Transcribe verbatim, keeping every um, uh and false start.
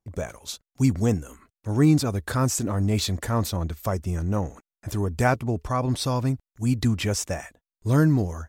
battles. We win them. Marines are the constant our nation counts on to fight the unknown. And through adaptable problem solving, we do just that. Learn more